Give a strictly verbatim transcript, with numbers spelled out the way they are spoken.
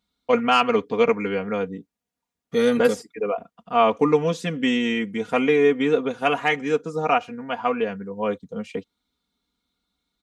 والمعمل والتجارب اللي بيعملوها دي. بس فهمتك. كده بقى اه كل موسم بي... بيخلي بي... بيخلي حاجه جديده تظهر عشان هم يحاولوا يعملوها، هو كده مش